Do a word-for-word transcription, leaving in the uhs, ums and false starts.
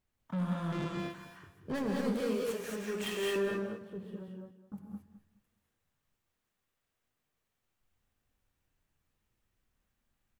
嗯，那你最近一次出去吃是吃？